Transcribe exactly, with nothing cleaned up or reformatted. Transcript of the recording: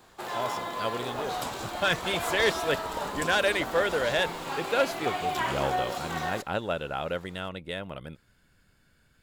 Awesome. Now what are you going to do? I mean, seriously, you're not any further ahead. It does feel good to yell, though. I mean, I, I let it out every now and again when I'm in